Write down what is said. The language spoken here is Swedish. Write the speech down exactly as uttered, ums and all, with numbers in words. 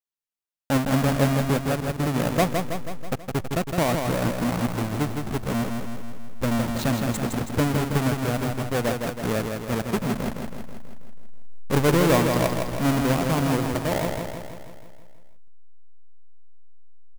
Om det är en del att leva ett riktat partner som man inte riktigt om den känslomässiga kunna göra påverkat er relation. Och det var då jag sa, men då hade han hållit av.